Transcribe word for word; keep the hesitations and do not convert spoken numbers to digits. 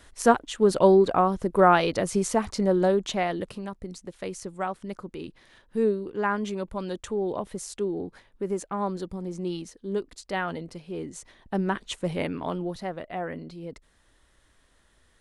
Such was old Arthur Gride as he sat in a low chair looking up into the face of Ralph Nickleby, who, lounging upon the tall office stool, with his arms upon his knees, looked down into his, a match for him on whatever errand he had.